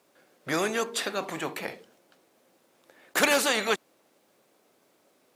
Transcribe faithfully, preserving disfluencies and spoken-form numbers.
면역체가 부족해. 그래서 이거